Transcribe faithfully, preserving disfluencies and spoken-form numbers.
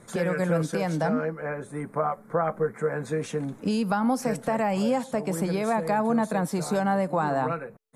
Quiero que lo entiendan. Y vamos a estar ahí hasta que se lleve a cabo una transición adecuada.